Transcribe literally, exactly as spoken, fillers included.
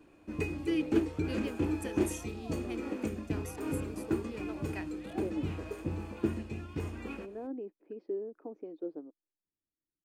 对，有点不整齐，还是比较随心所欲的那种感觉。你呢？你平时空闲做什么？